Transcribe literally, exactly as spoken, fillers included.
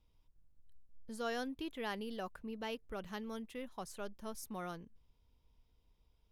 জয়ন্তীত ৰাণী লক্ষ্মীবাঈক প্ৰধানমন্ত্ৰীৰ সশ্ৰদ্ধ স্মৰণ